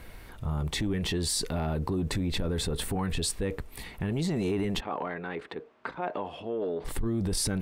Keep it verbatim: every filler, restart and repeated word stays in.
um, two inches uh, glued to each other, so it's four inches thick. And I'm using the eight inch hot wire knife to cut a hole through the center